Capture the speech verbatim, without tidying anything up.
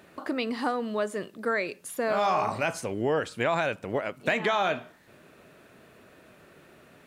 Welcoming home wasn't great, so... Oh, that's the worst. We all had it the worst. Thank yeah. God.